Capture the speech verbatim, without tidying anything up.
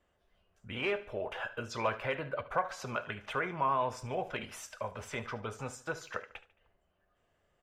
The airport is located approximately three miles northeast of the central business district.